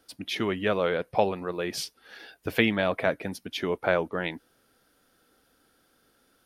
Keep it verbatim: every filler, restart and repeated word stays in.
mature yellow at pollen release. The female catkins mature pale green.